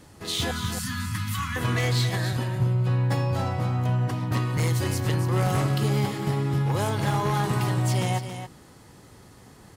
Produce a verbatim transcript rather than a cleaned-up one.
Chosen for a mission, and if it's been broken, well, no one can tell.